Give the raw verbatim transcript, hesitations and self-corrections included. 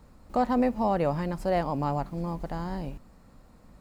ก็ถ้าไม่พอเดี๋ยวให้นักแสดงออกมาวัดข้างนอกก็ได้